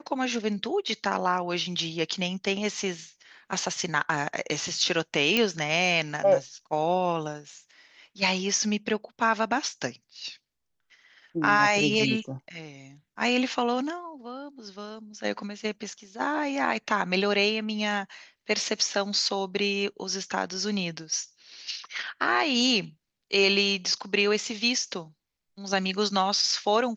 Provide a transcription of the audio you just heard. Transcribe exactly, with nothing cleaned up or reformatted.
como a juventude tá lá hoje em dia, que nem tem esses assassina ah, esses tiroteios, né, na É, nas escolas, e aí isso me preocupava bastante. sim, Aí ele acredito. é, aí ele falou: "Não, vamos, vamos". Aí eu comecei a pesquisar e, ai, tá, melhorei a minha percepção sobre os Estados Unidos. Aí ele descobriu esse visto. Uns amigos nossos foram